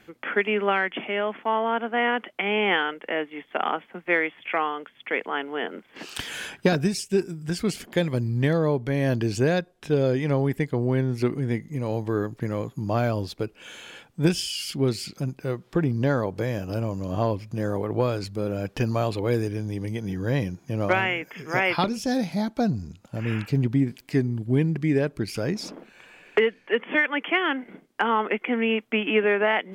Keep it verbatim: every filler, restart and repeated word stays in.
pretty large hail fall out of that, and, as you saw, some very strong straight-line winds. Yeah, this this was kind of a narrow band. Is that, uh, you know, we think of winds, we think, you know, over, you know, miles, but this was a, a pretty narrow band. I don't know how narrow it was, but uh, ten miles away, they didn't even get any rain. You know, right, right. How does that happen? I mean, can you be can wind be that precise? It it certainly can. Um, it can be, be either that